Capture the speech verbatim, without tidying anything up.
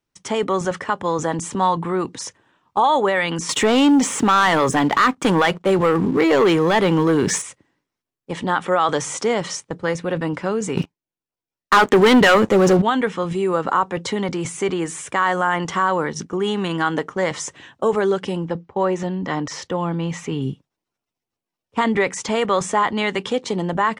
tables of couples and small groups, all wearing strained smiles and acting like they were really letting loose. If not for all the stiffs, the place would have been cozy. Out the window, there was a wonderful view of Opportunity City's skyline towers gleaming on the cliffs, overlooking the poisoned and stormy sea. Kendrick's table sat near the kitchen in the back